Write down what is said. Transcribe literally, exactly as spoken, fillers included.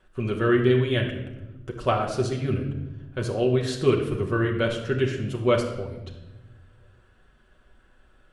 From the very day we entered, the class as a unit has always stood for the very best traditions of West Point.